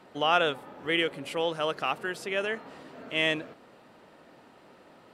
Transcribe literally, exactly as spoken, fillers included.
A lot of radio-controlled helicopters together, and